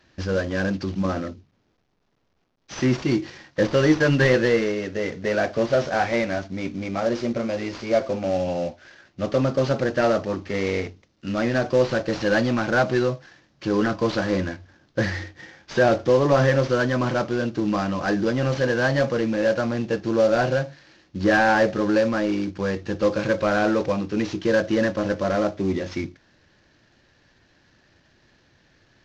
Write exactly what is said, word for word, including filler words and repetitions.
se dañara en tus manos. Sí, sí, esto dicen de, de, de, de las cosas ajenas. Mi, mi madre siempre me decía como, no tome cosas prestadas porque no hay una cosa que se dañe más rápido que una cosa ajena. O sea, todo lo ajeno se daña más rápido en tus manos. Al dueño no se le daña, pero inmediatamente tú lo agarras, ya hay problema y pues te toca repararlo cuando tú ni siquiera tienes para reparar la tuya, sí.